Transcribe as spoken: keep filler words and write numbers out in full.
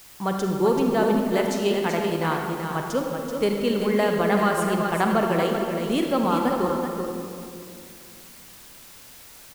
மற்றும் கோவிந்தாவின் கிளர்ச்சியை அடக்கினார் மற்றும் தெற்கில் உள்ள வனவாசியின் கடம்பர்களை தீர்க்கமாக தோற்று